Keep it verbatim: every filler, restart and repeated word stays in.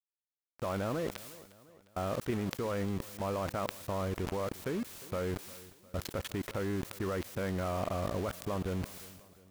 dynamic. Uh, I've been enjoying my life outside of work too, so especially co-curating uh, a West London